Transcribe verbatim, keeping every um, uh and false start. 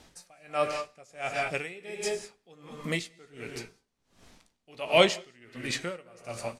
verändert, dass er redet und mich berührt oder euch berührt und ich höre was davon.